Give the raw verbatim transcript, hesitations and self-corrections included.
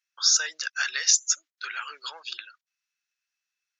Riverside à l'est de la rue Granville.